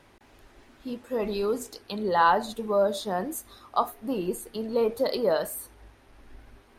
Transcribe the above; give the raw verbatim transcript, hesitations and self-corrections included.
He produced enlarged versions of these in later years.